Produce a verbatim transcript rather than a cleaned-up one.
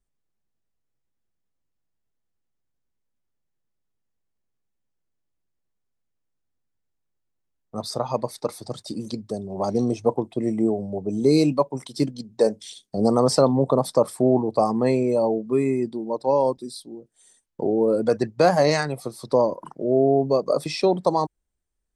انا بصراحه بفطر فطار تقيل جدا، وبعدين مش باكل طول اليوم، وبالليل باكل كتير جدا. يعني انا مثلا ممكن افطر فول وطعميه وبيض وبطاطس و... وبدبها يعني في الفطار، وببقى في الشغل طبعا.